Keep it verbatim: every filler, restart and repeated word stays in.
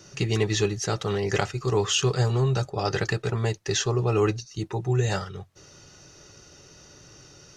che viene visualizzato nel grafico rosso è un'onda quadra che permette solo valori di tipo booleano.